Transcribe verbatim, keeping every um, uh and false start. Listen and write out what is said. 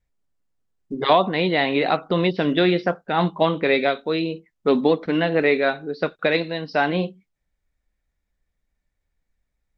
Job नहीं जाएंगे, अब तुम ही समझो ये सब काम कौन करेगा, कोई रोबोट थोड़ी ना करेगा, ये सब करेंगे तो इंसान ही।